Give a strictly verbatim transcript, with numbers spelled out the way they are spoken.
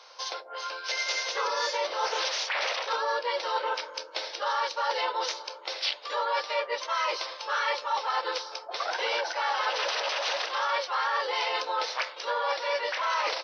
Todo de todo, todo de todo, nós valemos duas vezes mais, mais malvados, descarados. Nós valemos duas vezes mais.